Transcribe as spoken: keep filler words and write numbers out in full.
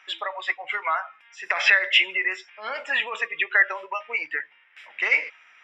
para você confirmar se está certinho o endereço antes de você pedir o cartão do Banco Inter, ok?